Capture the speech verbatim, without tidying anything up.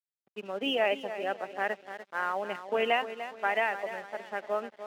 último día, ella se va a pasar a una escuela para comenzar ya con